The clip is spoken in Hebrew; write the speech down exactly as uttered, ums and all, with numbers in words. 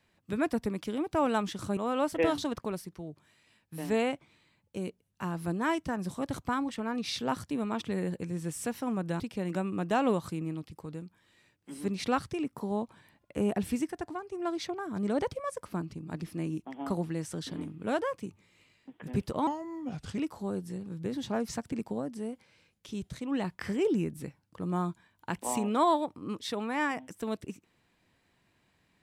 באמת, אתם מכירים את העולם שחיים, לא, לא אספר עכשיו את כל הסיפור. וההבנה הייתה, אני זוכרת איך פעם ראשונה נשלחתי ממש לאיזה ספר מדע, כי אני גם מדע לא הכי עניין אותי קודם, ונשלחתי לקרוא על פיזיקת הקוונטים לראשונה. אני לא ידעתי מה זה קוונטים עד לפני קרוב לעשר שנים. לא ידעתי. ופתאום התחיל לקרוא את זה, ובאיזשהו שלב הפסקתי לקרוא את זה, כי התחילו להקריא לי את זה. כלומר, הצינור שומע, זאת אומרת,